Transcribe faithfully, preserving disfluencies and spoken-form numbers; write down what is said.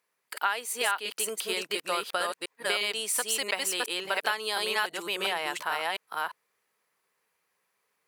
Ice skating کھیل کے طور پر بیری سب سے پہلے برطانیائی وجود میں آیا تھا۔